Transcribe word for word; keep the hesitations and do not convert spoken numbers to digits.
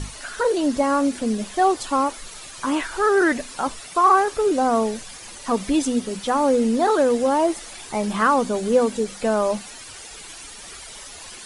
Coming down from the hilltop, I heard afar below how busy the jolly miller was, and how the wheel did go.